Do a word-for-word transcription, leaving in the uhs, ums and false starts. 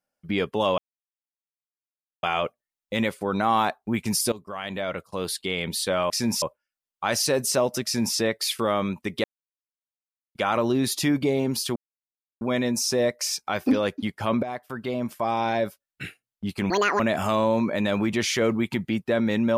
be a blowout. And if we're not, we can still grind out a close game. So since I said Celtics in six from the get, got to lose two games to win in six. I feel like you come back for game five. You can win at home. And then we just showed we could beat them in Milwaukee.